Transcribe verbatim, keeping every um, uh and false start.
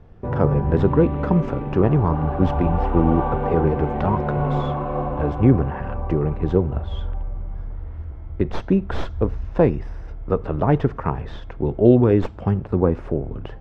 The poem is a great comfort to anyone who's been through a period of darkness, as Newman had during his illness. It speaks of faith that the light of Christ will always point the way forward,